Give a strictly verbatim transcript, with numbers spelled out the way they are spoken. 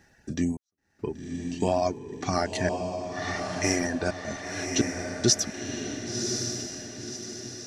do a blog podcast and uh, just, just